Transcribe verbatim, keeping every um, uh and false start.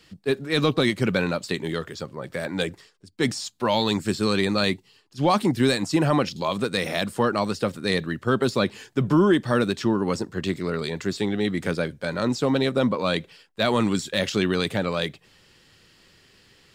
It, it looked like it could have been in upstate New York or something like that. And like this big sprawling facility, and like just walking through that and seeing how much love that they had for it and all the stuff that they had repurposed. Like the brewery part of the tour wasn't particularly interesting to me because I've been on so many of them, but like that one was actually really kind of like,